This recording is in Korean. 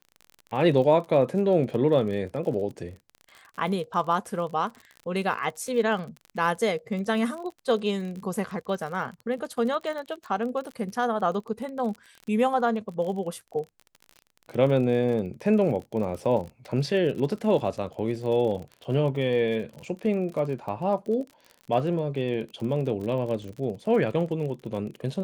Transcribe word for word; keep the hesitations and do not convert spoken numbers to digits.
아니 너가 아까 텐동 별로라며 딴 거 먹어도 돼. 아니, 봐봐, 들어봐. 우리가 아침이랑 낮에 굉장히 한국적인 곳에 갈 거잖아. 그러니까 저녁에는 좀 다른 것도 괜찮아. 나도 그 텐동 유명하다니까 먹어보고 싶고. 그러면은 텐동 먹고 나서 잠실 롯데타워 가자. 거기서 저녁에 쇼핑까지 다 하고 마지막에 전망대 올라가가지고 서울 야경 보는 것도 난 괜찮을